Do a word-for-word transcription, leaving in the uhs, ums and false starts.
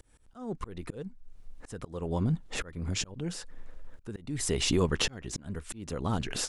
"Oh, pretty good," said the little woman, shrugging her shoulders, though they do say she overcharges and underfeeds her lodgers.